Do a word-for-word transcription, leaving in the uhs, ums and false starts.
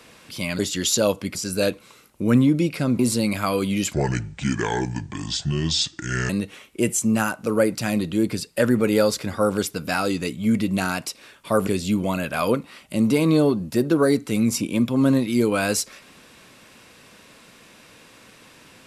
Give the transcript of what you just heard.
Cam, yourself, because is that when you become amazing how you just want to get out of the business and it's not the right time to do it because everybody else can harvest the value that you did not harvest because you want it out. And Daniel did the right things. He implemented E O S.